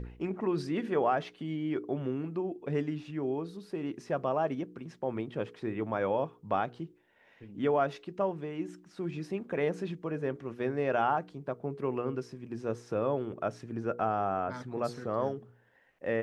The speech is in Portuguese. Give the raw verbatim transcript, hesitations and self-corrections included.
Inclusive, eu acho que o mundo religioso seria- se abalaria, principalmente, eu acho que seria o maior baque. E eu Sim. acho que talvez surgissem crenças de, por exemplo, venerar quem está controlando a civilização, a civiliza a Ah, com simulação. certeza.